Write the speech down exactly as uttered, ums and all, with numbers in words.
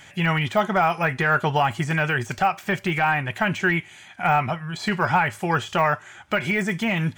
You know, when you talk about like Derek LeBlanc, he's another, he's a top fifty guy in the country, um, super high four star, but he is, again,